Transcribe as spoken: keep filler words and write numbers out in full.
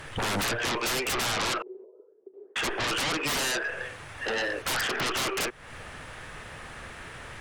بچه بودن که برای بزرگ بخش بزرگ